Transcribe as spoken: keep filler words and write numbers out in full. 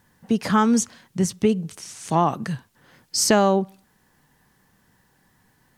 becomes this big fog. So